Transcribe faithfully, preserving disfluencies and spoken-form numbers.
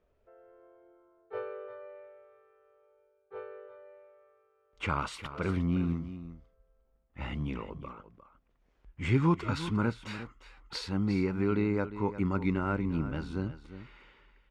Část první. Hniloba. Život a smrt se mi jevily jako imaginární meze,